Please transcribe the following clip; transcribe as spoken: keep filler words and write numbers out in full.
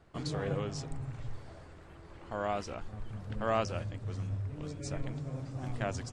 I'm sorry, that was Haraza. Haraza, I think, was in was in second, and Kazakhstan.